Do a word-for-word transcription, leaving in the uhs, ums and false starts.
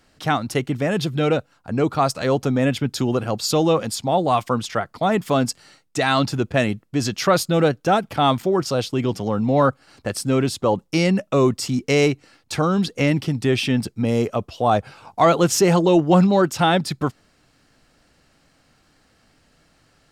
account and take advantage of Nota, a no-cost I O L T A management tool that helps solo and small law firms track client funds down to the penny. Visit trustnota.com forward slash legal to learn more. That's Nota spelled N O T A. Terms and conditions may apply. All right, let's say hello one more time to